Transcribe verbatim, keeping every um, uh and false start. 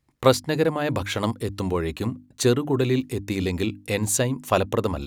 പ്രശ്നകരമായ ഭക്ഷണം എത്തുമ്പോഴേക്കും ചെറുകുടലിൽ എത്തിയില്ലെങ്കിൽ എൻസൈം ഫലപ്രദമല്ല.